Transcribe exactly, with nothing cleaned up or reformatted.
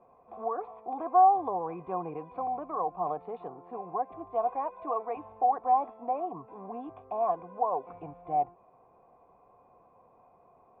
Worse, liberal Lori donated to liberal politicians who worked with Democrats to erase Fort Bragg's name. Weak and woke instead.